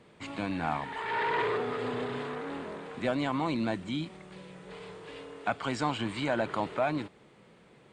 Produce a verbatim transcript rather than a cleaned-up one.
d'un arbre. Dernièrement, il m'a dit « À présent, je vis à la campagne.